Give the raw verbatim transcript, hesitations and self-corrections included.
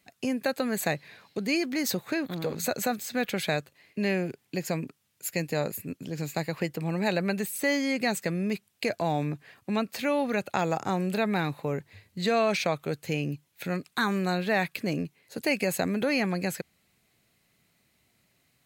Inte att de är så här, och det blir så sjukt mm. då. Samtidigt som jag tror så här att nu liksom ska inte jag liksom snacka skit om honom heller, men det säger ju ganska mycket om, om man tror att alla andra människor gör saker och ting för en annan räkning, så tänker jag så här, men då är man ganska